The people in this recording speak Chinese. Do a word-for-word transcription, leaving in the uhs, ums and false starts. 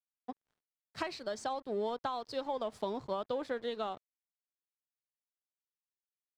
开始的消毒到最后的缝合都是这个